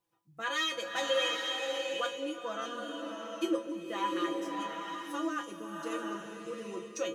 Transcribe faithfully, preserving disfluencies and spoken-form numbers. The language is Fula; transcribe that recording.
Barade ɓaleere waɗni ko randu ina udda haati fawa e dow jaygol ɓuriwol coy